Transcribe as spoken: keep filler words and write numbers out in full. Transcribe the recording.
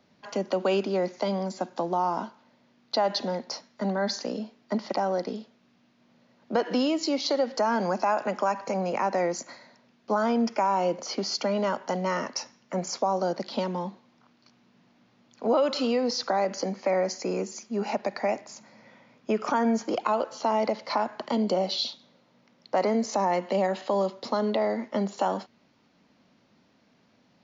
the weightier things of the law, judgment and mercy and fidelity. But these you should have done without neglecting the others, blind guides who strain out the gnat and swallow the camel. Woe to you, scribes and Pharisees, you hypocrites! You cleanse the outside of cup and dish, but inside they are full of plunder and self